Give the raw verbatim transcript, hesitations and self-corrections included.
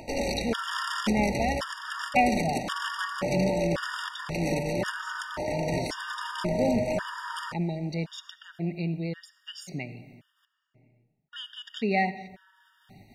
never ever Amanda in with me. Clear.